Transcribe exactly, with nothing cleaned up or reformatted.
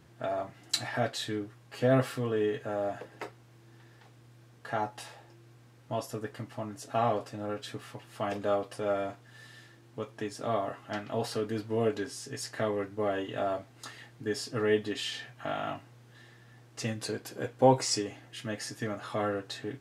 uh, I had to carefully uh, cut most of the components out in order to f find out uh, what these are. And also this board is, is covered by uh, this reddish uh, tinted epoxy, which makes it even harder to